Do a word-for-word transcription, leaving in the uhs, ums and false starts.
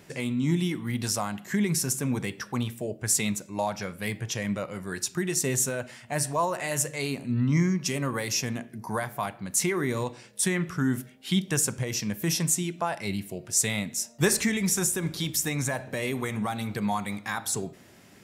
A newly redesigned cooling system with a twenty-four percent larger vapor chamber over its predecessor, as well as a new generation graphite material to improve heat dissipation efficiency by eighty-four percent. This cooling system keeps things at bay when running demanding apps or